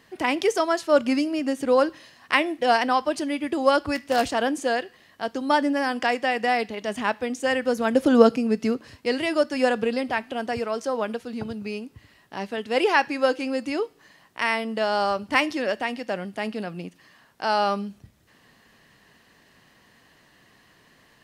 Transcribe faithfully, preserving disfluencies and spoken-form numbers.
Thank you so much for giving me this role and uh, an opportunity to work with uh, Sharan sir. Tumba dinda nanu kaita ide. It, it has happened, sir. It was wonderful working with you. Ellarigu gottu you are a brilliant actor anta. You are also a wonderful human being. I felt very happy working with you. And uh, thank you, thank you, Tarun. Thank you, Navneet. Um,